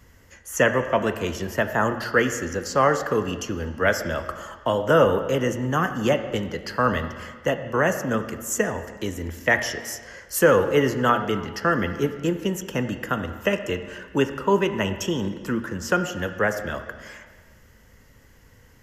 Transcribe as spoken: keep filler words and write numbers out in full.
Several publications have found traces of SARS-C o V two in breast milk, although it has not yet been determined that breast milk itself is infectious. So it has not been determined if infants can become infected with COVID nineteen through consumption of breast milk.